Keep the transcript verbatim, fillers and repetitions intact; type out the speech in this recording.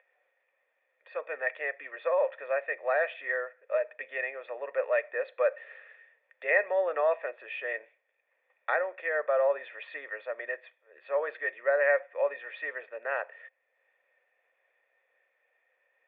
something that can't be resolved, because I think last year at the beginning it was a little bit like this, but Dan Mullen offenses, Shane, I don't care about all these receivers. I mean, it's it's always good. You'd rather have all these receivers than not.